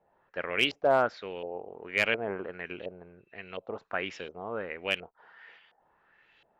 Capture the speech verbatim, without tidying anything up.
terroristas o guerra en el, en el, en, en otros países, ¿no? De, bueno,